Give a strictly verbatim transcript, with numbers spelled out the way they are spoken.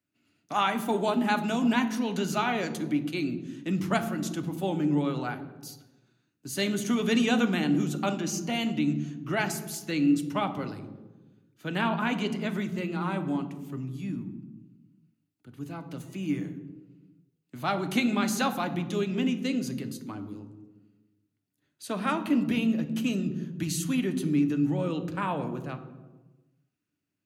I, for one, have no natural desire to be king in preference to performing royal acts. The same is true of any other man whose understanding grasps things properly. For now I get everything I want from you, but without the fear. If I were king myself, I'd be doing many things against my will. So how can being a king be sweeter to me than royal power without